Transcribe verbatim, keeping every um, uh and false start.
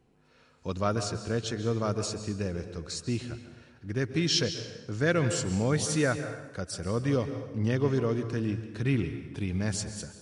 Od dvadeset trećeg do dvadeset devetog stiha, gde piše: verom su Mojsija, kad se rodio, njegovi roditelji krili tri meseca,